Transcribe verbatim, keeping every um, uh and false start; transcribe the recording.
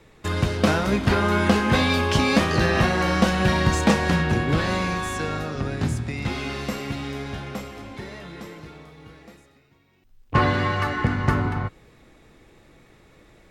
Are we gonna make it last the way it's always been?